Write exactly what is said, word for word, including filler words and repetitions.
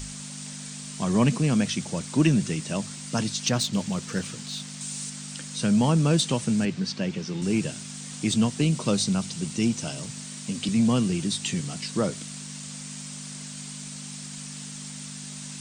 Ironically, I'm actually quite good in the detail, but it's just not my preference. So my most often made mistake as a leader is not being close enough to the detail and giving my leaders too much rope.